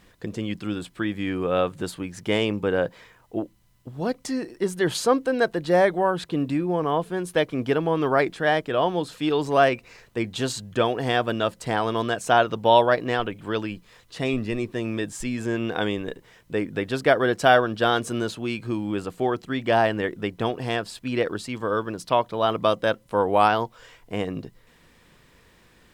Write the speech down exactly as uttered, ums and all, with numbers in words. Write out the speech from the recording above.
continue through this preview of this week's game, but uh, what do, is there something that the Jaguars can do on offense that can get them on the right track? It almost feels like they just don't have enough talent on that side of the ball right now to really change anything midseason. I mean, they, they just got rid of Tyron Johnson this week, who is a four three guy, and they they don't have speed at receiver. Urban has talked a lot about that for a while, and